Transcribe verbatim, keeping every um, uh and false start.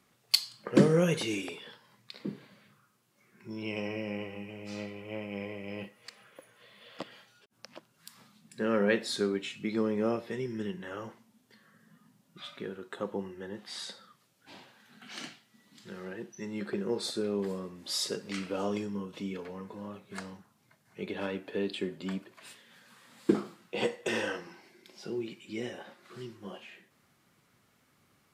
Alrighty. Yeah. Alright, so it should be going off any minute now. Just give it a couple minutes. Alright, and you can also um, set the volume of the alarm clock, you know, make it high pitch or deep. So yeah, pretty much.